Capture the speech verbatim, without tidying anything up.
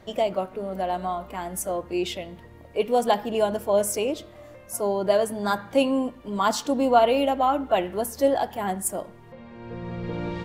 I got to know that I'm a cancer patient. It was luckily on the first stage, so there was nothing much to be worried about, but it was still a cancer.